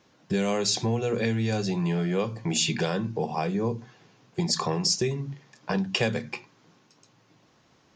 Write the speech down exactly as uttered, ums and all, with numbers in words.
There are smaller areas in New York, Michigan, Ohio, Wisconsin, and Quebec.